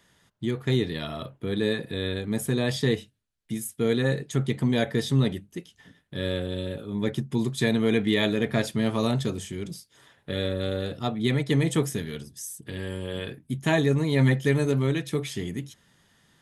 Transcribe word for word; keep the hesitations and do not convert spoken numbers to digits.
Yok hayır ya böyle e, mesela şey biz böyle çok yakın bir arkadaşımla gittik. E, vakit buldukça hani böyle bir yerlere kaçmaya falan çalışıyoruz. E, Abi yemek yemeyi çok seviyoruz biz. E, İtalya'nın yemeklerine de böyle çok şeydik.